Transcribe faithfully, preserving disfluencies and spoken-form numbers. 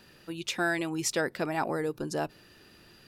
You turn and we start coming out where it opens up.